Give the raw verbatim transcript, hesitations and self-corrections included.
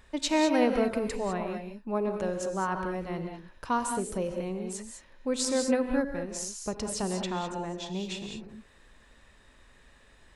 The chair lay a broken toy, one of those elaborate and costly playthings which serve no purpose but to stun a child's imagination.